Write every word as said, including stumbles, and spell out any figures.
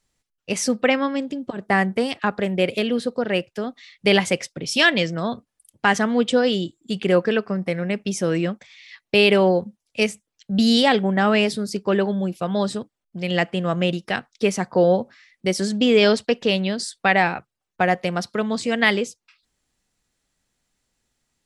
Es supremamente importante aprender el uso correcto de las expresiones, ¿no? Pasa mucho y, y creo que lo conté en un episodio, pero es, vi alguna vez un psicólogo muy famoso en Latinoamérica que sacó de esos videos pequeños para, para temas promocionales